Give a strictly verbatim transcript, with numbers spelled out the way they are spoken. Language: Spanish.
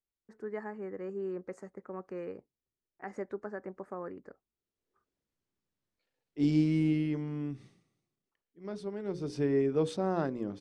estudias ajedrez y empezaste como que a hacer tu pasatiempo favorito? Y, mm, y más o menos hace dos años.